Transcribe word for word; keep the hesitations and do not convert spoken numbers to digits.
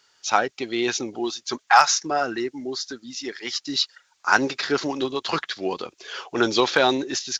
Zeit gewesen, wo sie zum ersten Mal erleben musste, wie sie richtig angegriffen und unterdrückt wurde. Und insofern ist es